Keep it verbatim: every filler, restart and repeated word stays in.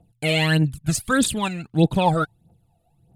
And this first one, we'll call her